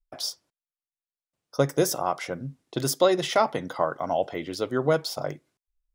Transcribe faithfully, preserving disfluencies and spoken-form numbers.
Click this option to display the shopping cart on all pages of your website.